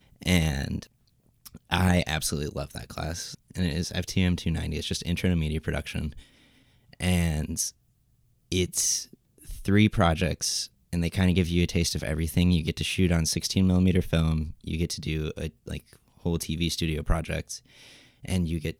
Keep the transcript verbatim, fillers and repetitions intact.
And I absolutely love that class. And it is F T M two ninety. It's just Intro to Media Production. And it's three projects, and they kind of give you a taste of everything. You get to shoot on sixteen millimeter film. You get to do a like whole T V studio project, and you get